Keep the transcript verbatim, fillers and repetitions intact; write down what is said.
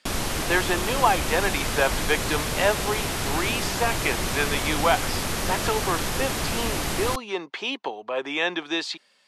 There's a new identity theft victim every three seconds in the U S That's over fifteen billion people by the end of this year.